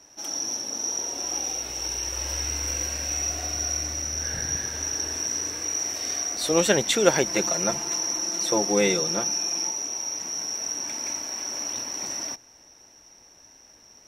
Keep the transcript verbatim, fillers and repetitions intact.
その下にチュール入ってるからな、総合栄養な。